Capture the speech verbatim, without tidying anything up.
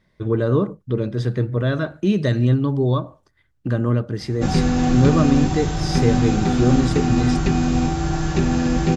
Volador durante esa temporada y Daniel Noboa ganó la presidencia. Nuevamente se reeligió en ese, en ese